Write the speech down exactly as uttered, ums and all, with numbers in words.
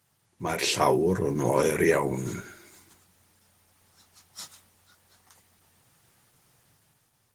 Mae'r llawr yn oer iawn.